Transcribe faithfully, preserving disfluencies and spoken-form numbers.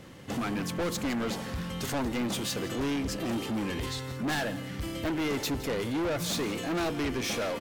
Minded sports gamers to form game-specific leagues and communities. Madden, N B A two K, U F C, M L B The Show,